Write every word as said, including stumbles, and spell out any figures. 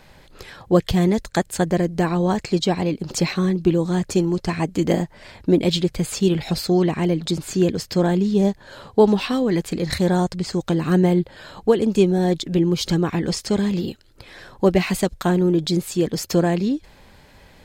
وكانت قد صدرت دعوات لجعل الامتحان بلغات متعددة من أجل تسهيل الحصول على الجنسية الأسترالية ومحاولة الانخراط بسوق العمل والاندماج بالمجتمع الأسترالي. وبحسب قانون الجنسية الأسترالي